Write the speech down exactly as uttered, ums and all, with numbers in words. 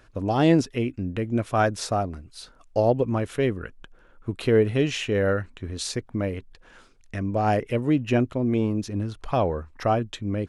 The lions ate in dignified silence, all but my favorite, who carried his share to his sick mate, and by every gentle means in his power tried to make